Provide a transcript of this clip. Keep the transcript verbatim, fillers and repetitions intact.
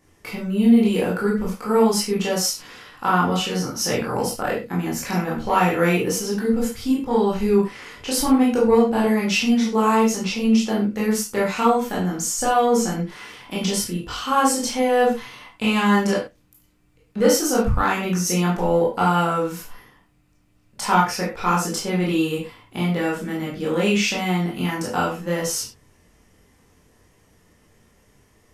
community, a group of girls who just, uh, well, she doesn't say girls, but I mean, it's kind of implied, right? This is a group of people who just want to make the world better and change lives and change them, their, their health and themselves, and, and just be positive. And this is a prime example of toxic positivity and of manipulation and of this